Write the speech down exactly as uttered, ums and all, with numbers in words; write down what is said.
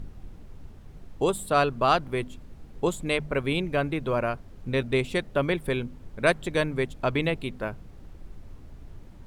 ਉਸ ਸਾਲ ਬਾਅਦ ਵਿੱਚ, ਉਸ ਨੇ ਪ੍ਰਵੀਨ ਗਾਂਧੀ ਦੁਆਰਾ ਨਿਰਦੇਸ਼ਿਤ ਤਮਿਲ ਫ਼ਿਲਮ ਰਤਚਗਨ ਵਿੱਚ ਅਭਿਨੈ ਕੀਤਾ।